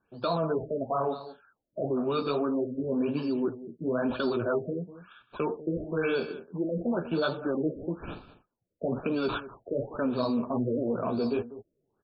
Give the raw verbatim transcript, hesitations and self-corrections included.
don't understand how the world that we're living in, maybe you would you answer would help me. So if the, you mentioned that you have the listed continuous questions on, on the on the disk.